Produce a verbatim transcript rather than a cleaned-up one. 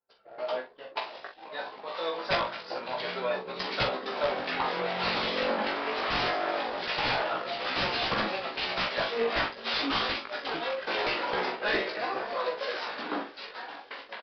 Ok. Ya, foto bersama. Semua foto bersama.